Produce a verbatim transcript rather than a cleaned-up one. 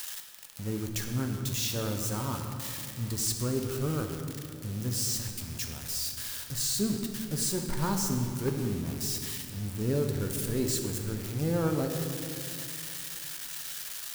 They returned to Scheherazade and displayed her in the second dress, a suit of surpassing goodliness, and veiled her face with her hair like